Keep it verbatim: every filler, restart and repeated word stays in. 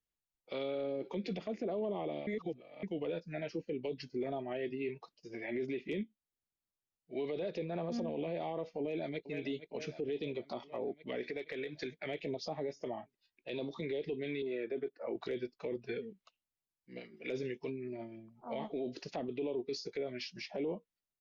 آه كنت دخلت الاول على وبدات ان انا اشوف البادجت اللي انا معايا دي ممكن تتحجز لي فين. وبدات ان انا مثلا والله اعرف والله الاماكن دي واشوف الريتنج بتاعها، وبعد كده كلمت الاماكن نفسها حجزت معاها. لان ممكن جاي يطلب مني ديبت او كريدت كارد، م- لازم يكون آه، اه وبتدفع بالدولار وقصه كده مش مش حلوه.